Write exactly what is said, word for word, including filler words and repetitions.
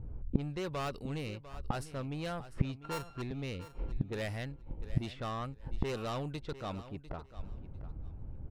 इंदे बाद उ'नें असमिया फीचर फिल्में ग्रहण, दिशांग ते राउंड च कम्म कीता।